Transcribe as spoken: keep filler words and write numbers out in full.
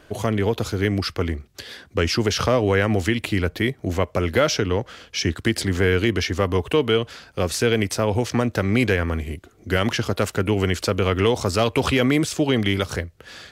מוכן לראות אחרים מושפלים. ביישוב אשחר הוא היה מוביל קהילתי, ובפלגה שלו, שהקפיץ לבארי בשבעה באוקטובר, רב סרן יצהר הופמן תמיד היה מנהיג. גם כשחטף כדור ונפצע ברגלו, חזר תוך ימים ספורים להילחם.